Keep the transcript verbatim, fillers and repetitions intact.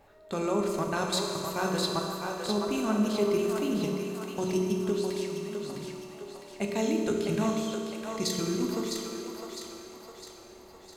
Το Λόρ φωνάψε φάδεσμα το οποίο είχε τη φύγη ότι είπε στο εκαλεί το κοινό της λουλούδος